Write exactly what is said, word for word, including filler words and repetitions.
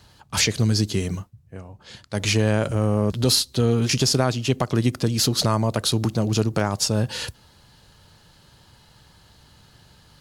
a všechno mezi tím. Jo. Takže dost určitě se dá říct, že pak lidi, kteří jsou s náma, tak jsou buď na úřadu práce,